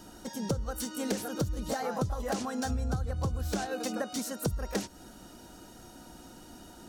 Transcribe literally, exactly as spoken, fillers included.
До двадцати лет за то, что я его толкал. Мой номинал я повышаю, когда пишется строка.